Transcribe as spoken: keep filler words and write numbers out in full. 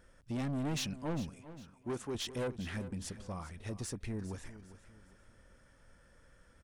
The ammunition only with which Ayrton had been supplied had disappeared with him.